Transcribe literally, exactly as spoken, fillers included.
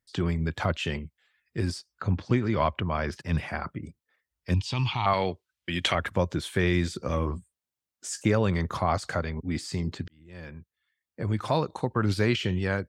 doing the touching is completely optimized and happy. And somehow you talked about this phase of scaling and cost cutting we seem to be in, and we call it corporatization, yet